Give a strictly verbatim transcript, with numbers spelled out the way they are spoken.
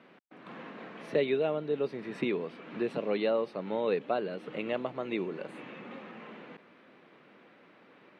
Se ayudaban de los incisivos, desarrollados a modo de palas en ambas mandíbulas.